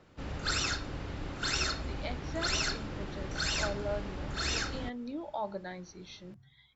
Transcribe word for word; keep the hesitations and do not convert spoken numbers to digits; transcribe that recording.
The exact impetus for learning to in a new organization